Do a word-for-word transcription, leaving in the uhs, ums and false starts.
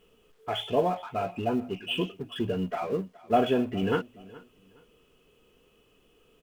Es troba a l'Atlàntic sud-occidental: l'Argentina.